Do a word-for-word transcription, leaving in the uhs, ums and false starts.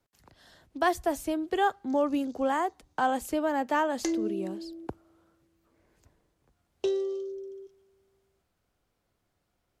Va estar sempre molt vinculat a la seva natal Astúries.